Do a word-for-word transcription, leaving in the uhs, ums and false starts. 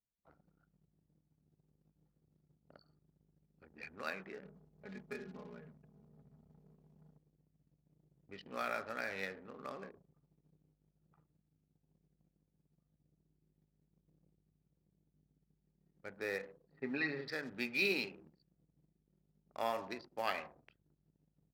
Ya no hay dia. At this very moment. Vishnu Aradhana, he has no knowledge. But the civilization begins on this point.